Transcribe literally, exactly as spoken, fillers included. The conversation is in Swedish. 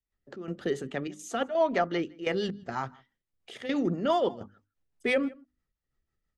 kundpriset kan vissa dagar bli elva kronor.